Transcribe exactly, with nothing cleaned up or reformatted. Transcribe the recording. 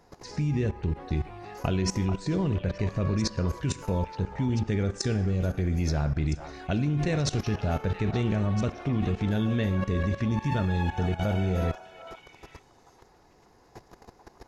Sfide a tutti, alle istituzioni perché favoriscano più sport, più integrazione vera per i disabili, all'intera società perché vengano abbattute finalmente e definitivamente le barriere